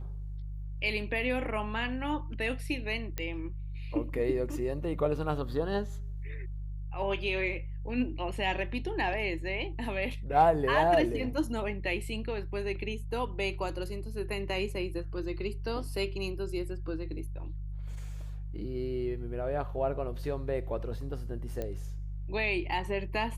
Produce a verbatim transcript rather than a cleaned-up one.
El Imperio Romano de Occidente. Ok, de Occidente. ¿Y cuáles son las opciones? Oye, un, o sea, repito una vez, ¿eh? A ver. Dale, A dale. trescientos noventa y cinco después de Cristo, B cuatrocientos setenta y seis después de Cristo, C quinientos diez después de Cristo. Y me la voy a jugar con opción B, cuatrocientos setenta y seis. Güey, acertaste.